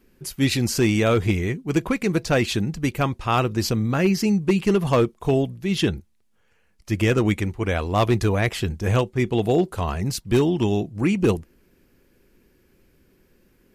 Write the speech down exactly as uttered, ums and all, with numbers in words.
It's Vision C E O here with a quick invitation to become part of this amazing beacon of hope called Vision. Together we can put our love into action to help people of all kinds build or rebuild